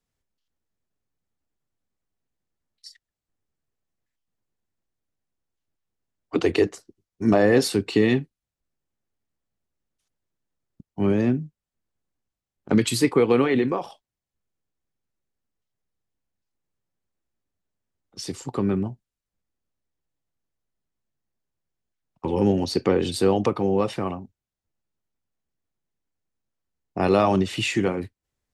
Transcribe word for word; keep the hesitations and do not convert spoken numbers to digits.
Oh, t'inquiète. Maes, ok. Ouais. Ah, mais tu sais quoi, Roland, il est mort. C'est fou quand même, hein. Vraiment, on sait pas, je sais vraiment pas comment on va faire là. Ah là, on est fichu là.